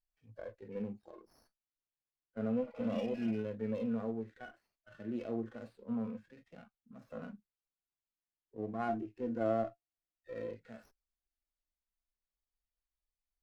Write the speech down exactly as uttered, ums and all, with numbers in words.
مش متأكد منهم خالص. أنا ممكن أقول بما إنه أول كأس أخليه أول كأس أمم أفريقيا مثلا، وبعد كده آه، كأس